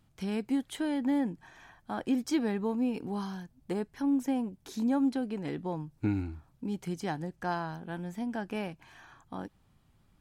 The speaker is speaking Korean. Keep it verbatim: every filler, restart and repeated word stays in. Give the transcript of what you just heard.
데뷔 초에는 어, 일 집 앨범이 와, 내 평생 기념적인 앨범이 음. 되지 않을까라는 생각에 어,